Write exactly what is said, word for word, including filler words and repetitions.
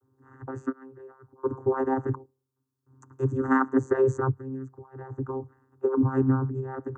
I find they are quite ethical. If you have to say something is quite ethical, it might not be ethical.